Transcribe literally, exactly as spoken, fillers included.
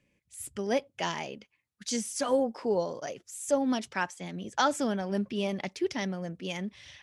split guide, which is so cool. Like, so much props to him. He's also an Olympian, a two-time Olympian.